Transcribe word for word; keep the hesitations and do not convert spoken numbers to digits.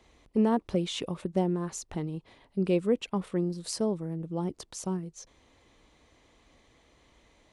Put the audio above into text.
In that place she offered their mass penny, and gave rich offerings of silver and of lights besides.